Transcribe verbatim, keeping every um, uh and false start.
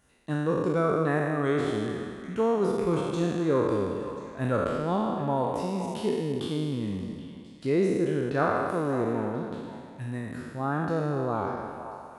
and looked about in admiration. The door was pushed gently open, and a plump Maltese kitten came in, gazed at her doubtfully a moment, and then climbed on her lap.